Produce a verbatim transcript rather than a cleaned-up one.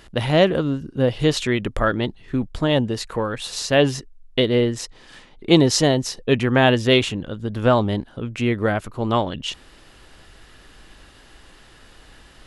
The head of the history department who planned this course says it is, in a sense, a dramatization of the development of geographical knowledge.